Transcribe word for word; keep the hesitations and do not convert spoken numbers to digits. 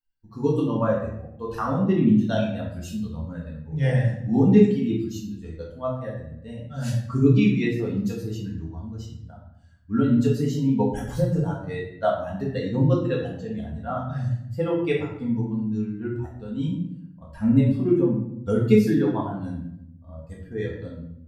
그것도 넘어야 되고 또 당원들이 민주당에 대한 불신도 넘어야 되는 거고 예. 의원들끼리의 불신도 저희가 통합해야 되는데 예. 그러기 위해서 인적쇄신을 요구한 것입니다. 물론 인적쇄신이 뭐 백 퍼센트 다 됐다 뭐 안 됐다 이런 것들의 관점이 아니라 예. 새롭게 바뀐 부분들을 봤더니 어, 당내 풀을 좀 넓게 쓰려고 하는 어, 대표의 어떤